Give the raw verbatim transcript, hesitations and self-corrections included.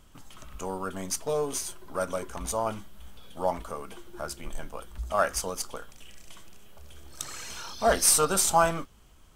Door remains closed. Red light comes on. Wrong code has been input. Alright, so let's clear. Alright, so this time